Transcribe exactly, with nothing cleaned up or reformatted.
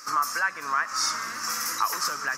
My blagging rights, I also blag